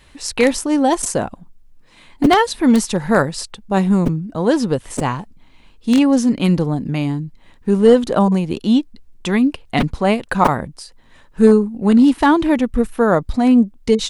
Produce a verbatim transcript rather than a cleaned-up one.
scarcely less so. And as for Mister Hurst, by whom Elizabeth sat, he was an indolent man, who lived only to eat, drink, and play at cards, who, when he found her to prefer a plain dish